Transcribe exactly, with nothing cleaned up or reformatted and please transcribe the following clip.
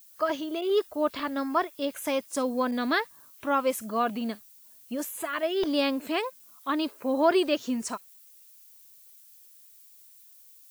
कहिल्यै कोठा नम्बर एक सय चौवन्नमा प्रवेश गर्दिनँ। यो साह्रै ल्याङफ्याङ अनि फोहोरी देखिन्छ।